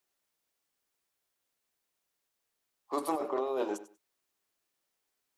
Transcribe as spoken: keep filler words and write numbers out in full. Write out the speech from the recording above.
Justo me acuerdo del